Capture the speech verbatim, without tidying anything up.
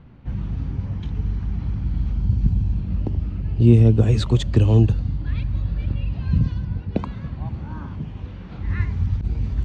ये है गाइस कुछ ग्राउंड।